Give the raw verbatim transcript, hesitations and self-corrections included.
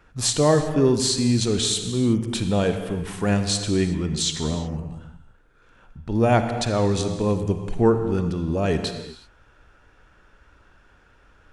The star-filled seas are smooth tonight from France to England strown. Black towers above the Portland light.